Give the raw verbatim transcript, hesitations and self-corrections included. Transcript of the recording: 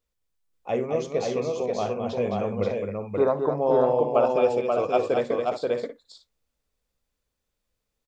Hay unos que son como, no sé el nombre, el nombre. Eran como para hacer After Effects.